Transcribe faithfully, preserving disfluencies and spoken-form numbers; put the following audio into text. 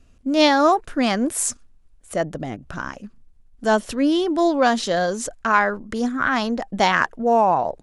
"No, Prince," said the magpie. "The three bulrushes are behind that wall."